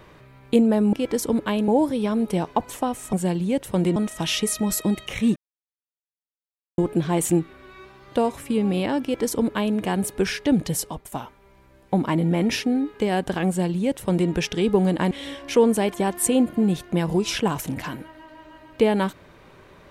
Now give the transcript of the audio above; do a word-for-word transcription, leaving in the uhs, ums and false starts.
In Memoir geht es um ein Moriam, der Opfer von saliert von den Faschismus und Krieg Noten heißen. Doch vielmehr geht es um ein ganz bestimmtes Opfer. Um einen Menschen, der drangsaliert von den Bestrebungen ein, schon seit Jahrzehnten nicht mehr ruhig schlafen kann. Der nach